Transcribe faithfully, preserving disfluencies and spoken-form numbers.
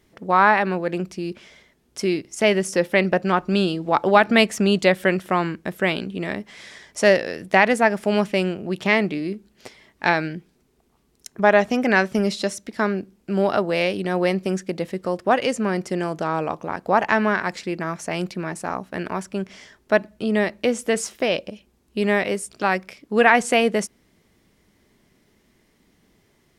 Why am I willing to to say this to a friend but not me? What what makes me different from a friend, you know? So that is like a formal thing we can do. Um, but I think another thing is just become more aware, you know, when things get difficult. What is my internal dialogue like? What am I actually now saying to myself? And asking, but, you know, is this fair? You know, it's like, would I say this?